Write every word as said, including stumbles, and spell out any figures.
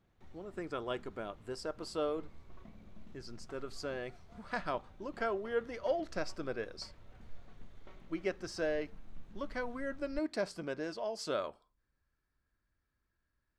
One of the things I like about this episode is instead of saying, wow, look how weird the Old Testament is, we get to say, look how weird the New Testament is also.